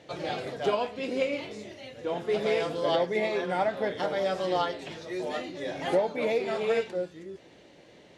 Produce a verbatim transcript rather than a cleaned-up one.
Don't be hating. Don't be hating. Don't be hating. Not on Christmas. Have I ever lied to you before? Don't be hating on Christmas.